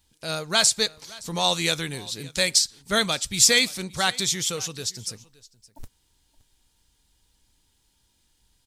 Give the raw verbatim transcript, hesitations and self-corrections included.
uh, respite from all the other news. And thanks very much. Be safe and practice your social distancing.